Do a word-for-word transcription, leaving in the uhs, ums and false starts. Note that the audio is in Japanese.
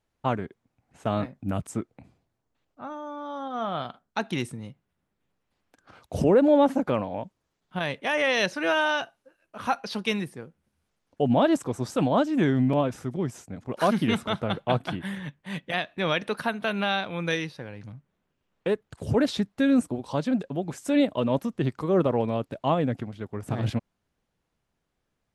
春、さん、はい。夏。ああ、秋ですね。これもまさかの。はい。いやいやいや、それは、は、初見ですよ。お、マジっすか？そしたらマジでうまい。すごいっすね。これ秋ですか？答える。秋。いや、でも割と簡単な問題でしたから、今。え、これ知ってるんですか？僕初めて、僕普通に、あ、夏って引っかかるだろうなって安易な気持ちでこれはい。探しました。